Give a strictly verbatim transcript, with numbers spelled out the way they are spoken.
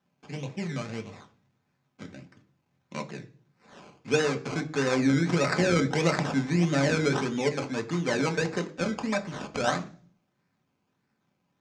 una regla. Ok. זה יהודי אחר עם כל החישובים האלה שמאוד משמעותיים, והיום בעצם אין כמעט השפעה